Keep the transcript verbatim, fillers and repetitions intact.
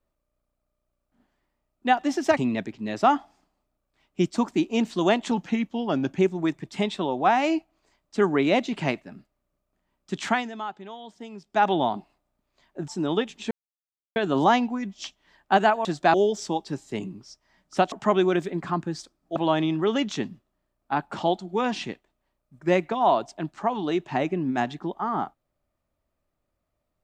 Now, this is King Nebuchadnezzar. He took the influential people and the people with potential away to re-educate them, to train them up in all things Babylon. It's in the literature, the language, uh, that was about all sorts of things. Such probably would have encompassed Babylonian religion, uh, cult worship, their gods, and probably pagan magical art.